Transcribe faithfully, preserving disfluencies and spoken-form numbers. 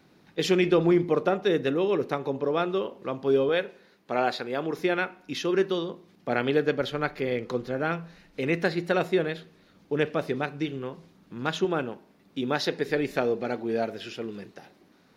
Es un hito muy importante, desde luego, lo están comprobando, lo han podido ver, para la sanidad murciana y, sobre todo, para miles de personas que encontrarán en estas instalaciones un espacio más digno, más humano y más especializado para cuidar de su salud mental.